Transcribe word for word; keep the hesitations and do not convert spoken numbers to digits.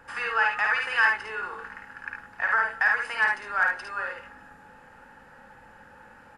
feel like everything I do, every, everything I do, I do it